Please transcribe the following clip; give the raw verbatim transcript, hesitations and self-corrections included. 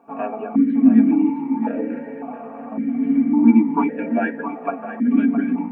really bright and vibrant, vibrant, vibrant.